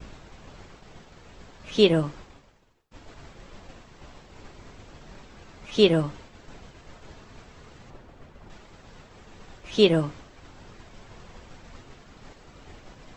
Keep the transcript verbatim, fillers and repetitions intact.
Giro. Giro. Giro.